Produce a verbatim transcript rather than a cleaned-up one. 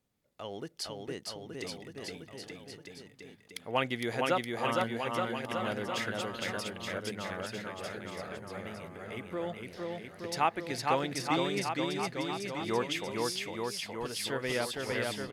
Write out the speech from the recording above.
A little, little, little, little, I want to give you a heads up. You heads up. You heads up. Another church running in April. The topic is going to be your choice. Your choice. Your choice. Survey up. Survey up.